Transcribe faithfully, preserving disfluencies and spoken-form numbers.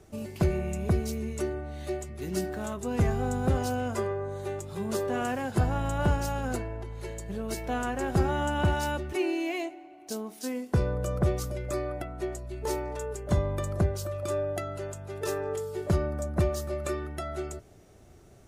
दिल का बयां होता रहा, रोता रहा प्रिय, तो फिर